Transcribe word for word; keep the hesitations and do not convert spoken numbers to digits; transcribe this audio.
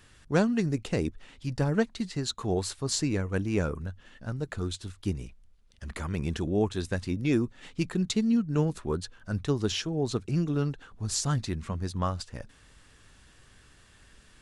Rounding the Cape, he directed his course for Sierra Leone and the coast of Guinea, and coming into waters that he knew, he continued northwards until the shores of England were sighted from his masthead.